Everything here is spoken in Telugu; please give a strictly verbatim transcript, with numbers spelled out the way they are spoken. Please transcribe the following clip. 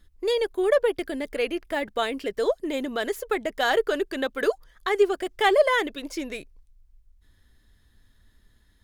నేను కూడబెట్టుకున్న క్రెడిట్ కార్డు పాయింట్లతో నేను మనసుపడ్డ కారు కొనుక్కున్నప్పుడు అది ఒక కలలా అనిపించింది.